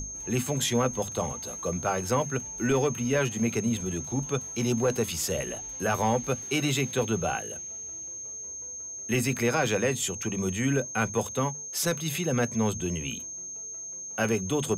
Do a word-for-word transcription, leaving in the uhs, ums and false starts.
les fonctions importantes, comme par exemple le repliage du mécanisme de coupe et les boîtes à ficelles, la rampe et l'éjecteur de balles. Les éclairages à L E D sur tous les modules importants simplifient la maintenance de nuit. Avec d'autres